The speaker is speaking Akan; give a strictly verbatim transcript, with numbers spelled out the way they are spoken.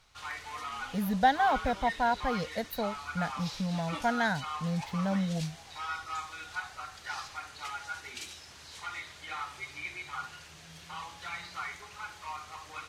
Ezibana ope papa apa ye eto na nkunuma nkwana na ntunam wom.